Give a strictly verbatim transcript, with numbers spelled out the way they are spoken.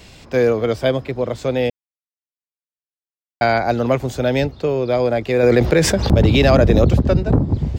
pero, pero sabemos que por razones a, al normal funcionamiento, dado una quiebra de la empresa, Mariquina ahora tiene otro estándar.